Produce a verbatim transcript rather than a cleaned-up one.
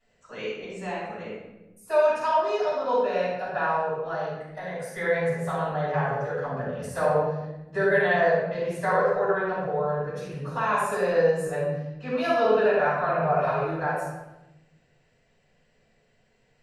Exactly, exactly. So tell me a little bit about like an experience that someone might have with your company. So they're gonna maybe start with ordering a board, but you do classes and give me a little bit of background about how you got